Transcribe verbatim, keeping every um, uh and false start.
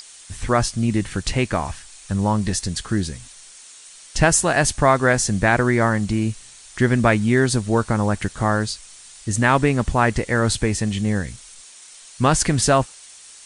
the thrust needed for takeoff and long-distance cruising. Tesla's progress in battery R and D, driven by years of work on electric cars, is now being applied to aerospace engineering. Musk himself